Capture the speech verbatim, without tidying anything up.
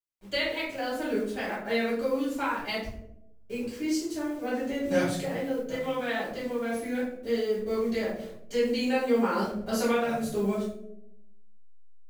Den er glad for løvtræer, og jeg vil gå ud fra, at Inquisitor, var det den ja. nysgerrighed? Det må være, det må være fyre øh, bukken der. Den ligner den jo meget, og så var der den store.